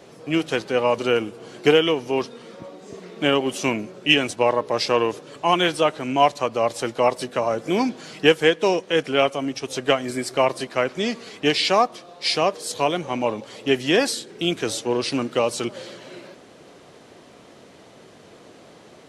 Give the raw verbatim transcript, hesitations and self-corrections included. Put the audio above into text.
Նյութ էր տեղադրել, գրելով, որ ներողություն իրենց բառապաշարով աներձակը մարդ է դարձել կարծիքը հայտնում եւ հետո այդ լրատվամիջոցը գա ինձնից կարծիք հայտնի, ես շատ շատ սխալ եմ համարում եւ ես ինքս որոշում եմ կայացել